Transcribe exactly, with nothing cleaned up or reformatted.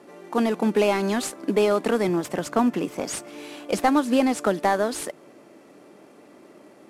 con el cumpleaños de otro de nuestros cómplices. Estamos bien escoltados